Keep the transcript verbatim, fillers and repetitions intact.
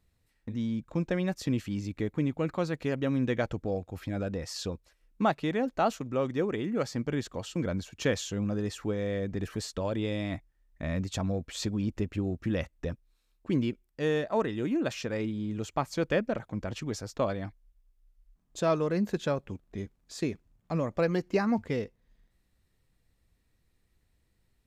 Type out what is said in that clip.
di contaminazioni fisiche, quindi qualcosa che abbiamo indagato poco fino ad adesso, ma che in realtà sul blog di Aurelio ha sempre riscosso un grande successo, è una delle sue, delle sue storie, eh, diciamo, più seguite, più, più lette. Quindi, eh, Aurelio, io lascerei lo spazio a te per raccontarci questa storia. Ciao Lorenzo e ciao a tutti. Sì, allora, premettiamo che